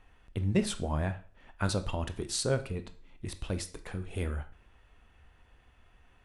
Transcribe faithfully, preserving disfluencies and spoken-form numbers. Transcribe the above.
In this wire, as a part of its circuit, is placed the coherer.